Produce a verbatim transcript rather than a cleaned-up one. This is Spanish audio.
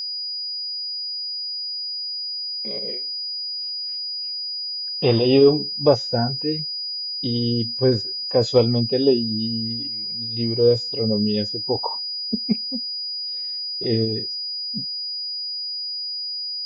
Eh, He leído bastante y pues casualmente leí un libro de astronomía hace poco. Eh,